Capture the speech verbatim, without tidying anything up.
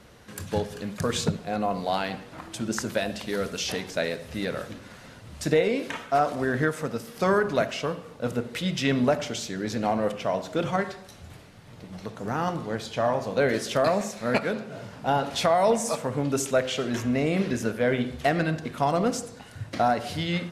both in person and online, to this event here at the Sheikh Zayed Theatre. Today, uh, we're here for the third lecture of the P G I M lecture series in honor of Charles Goodhart. Didn't look around. Where's Charles? Oh, there he is, Charles. Very good. Uh, Charles, for whom this lecture is named, is a very eminent economist. Uh, he